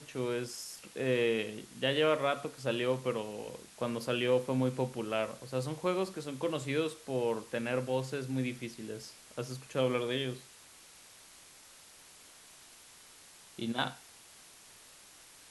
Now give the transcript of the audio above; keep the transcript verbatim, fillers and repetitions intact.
Mucho, es, eh, ya lleva rato que salió, pero cuando salió fue muy popular. O sea, son juegos que son conocidos por tener voces muy difíciles. ¿Has escuchado hablar de ellos? Y nada.